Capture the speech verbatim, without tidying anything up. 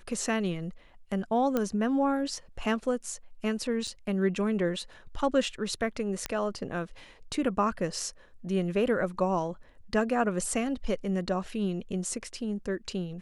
Cassanian and all those memoirs, pamphlets, answers, and rejoinders published respecting the skeleton of Teutobochus, the invader of Gaul, dug out of a sand pit in the Dauphiné in sixteen thirteen.